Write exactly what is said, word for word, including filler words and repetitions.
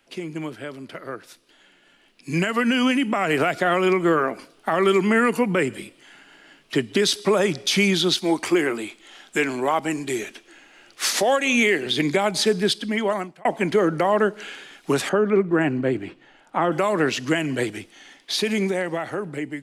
Kingdom of heaven to earth. Never knew anybody like our little girl, our little miracle baby, to display Jesus more clearly than Robin did. forty years, and God said this to me while I'm talking to her daughter with her little grandbaby, our daughter's grandbaby, sitting there by her baby